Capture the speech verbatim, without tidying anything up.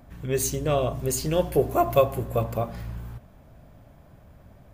Mais sinon, mais sinon, pourquoi pas, pourquoi pas.